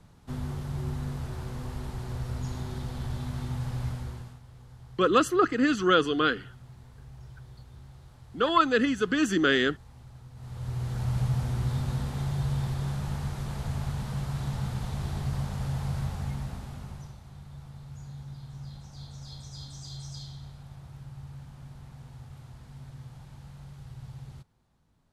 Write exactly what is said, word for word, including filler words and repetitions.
But let's look at his resume. Knowing that he's a busy man,